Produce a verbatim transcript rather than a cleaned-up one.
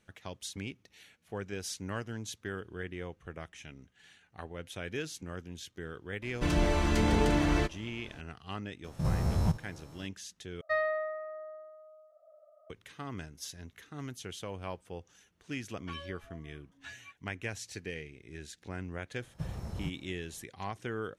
Mark Helpsmeet for this Northern Spirit Radio production. Our website is Northern Spirit Radio, and on it you'll find all kinds of links to put comments, and comments are so helpful. Please let me hear from you. My guest today is Glenn Retief. He is the author